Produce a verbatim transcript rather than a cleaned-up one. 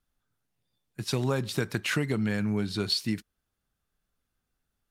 It's alleged that the trigger man was uh, Steve.